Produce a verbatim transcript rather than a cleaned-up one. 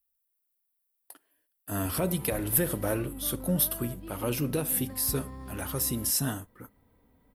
Un radical verbal se construit par ajout d'affixes à la racine simple.